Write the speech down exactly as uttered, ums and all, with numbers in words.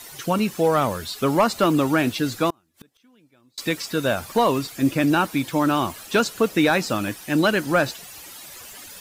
twenty-four hours. The rust on the wrench is gone. The chewing gum sticks to the close and cannot be torn off. Just put the ice on it and let it rest